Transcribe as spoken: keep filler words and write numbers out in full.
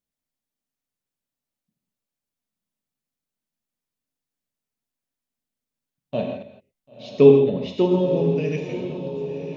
はい。人もう人の問題ですよ、もう完全に。